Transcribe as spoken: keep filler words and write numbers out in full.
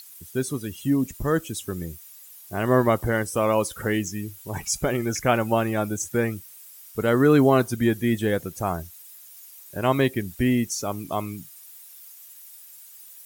This was a huge purchase for me. And I remember my parents thought I was crazy, like spending this kind of money on this thing. But I really wanted to be a D J at the time. And I'm making beats. I'm I'm